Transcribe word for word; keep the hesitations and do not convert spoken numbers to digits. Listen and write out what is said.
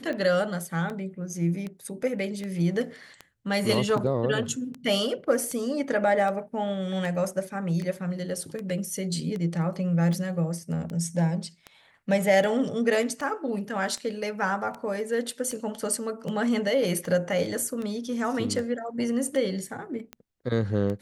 grana, sabe? Inclusive, super bem de vida. Mas ele Nossa, que da jogou hora. durante um tempo, assim, e trabalhava com um negócio da família. A família dele é super bem sucedida e tal, tem vários negócios na, na cidade. Mas era um, um grande tabu, então acho que ele levava a coisa, tipo assim, como se fosse uma, uma renda extra, até ele assumir que realmente ia Sim. virar o business dele, sabe? Aham.